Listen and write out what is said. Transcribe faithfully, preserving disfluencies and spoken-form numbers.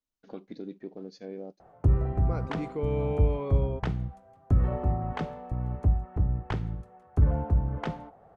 ha colpito di più quando sei arrivato? Ma ti dico,